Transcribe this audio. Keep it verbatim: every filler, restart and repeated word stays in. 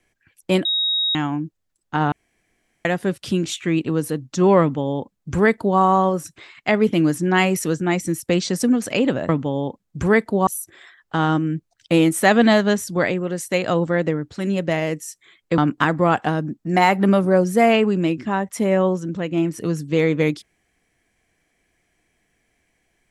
in town, uh, right off of King Street. It was adorable. Brick walls. Everything was nice. It was nice and spacious. And it was eight of us. Adorable. Brick walls. Um, and seven of us were able to stay over. There were plenty of beds. Um, I brought a magnum of rosé. We made cocktails and played games. It was very, very cute.